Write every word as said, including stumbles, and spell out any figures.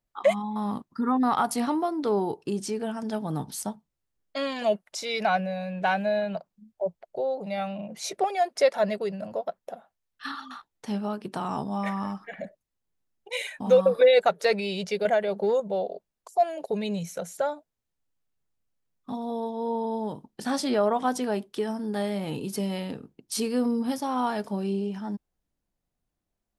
아, 그러면 아직 한 번도 이직을 한 적은 없어? 음, 없지, 나는. 나는 없고, 그냥 십오 년째 다니고 있는 것 같아. 대박이다. 와, 너는 와. 왜 갑자기 이직을 하려고? 뭐, 큰 고민이 있었어? 어, 사실 여러 가지가 있긴 한데, 이제 지금 회사에 거의 한